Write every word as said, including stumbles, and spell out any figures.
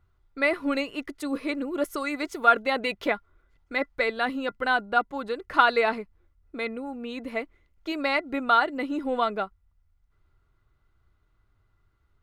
ਮੈਂ ਹੁਣੇ ਇੱਕ ਚੂਹੇ ਨੂੰ ਰਸੋਈ ਵਿੱਚ ਵੜਦਿਆਂ ਦੇਖਿਆ। ਮੈਂ ਪਹਿਲਾਂ ਹੀ ਆਪਣਾ ਅੱਧਾ ਭੋਜਨ ਖਾ ਲਿਆ ਹੈ। ਮੈਨੂੰ ਉਮੀਦ ਹੈ ਕੀ ਮੈਂ ਬਿਮਾਰ ਨਹੀਂ ਹੋਵਾਂਗਾ।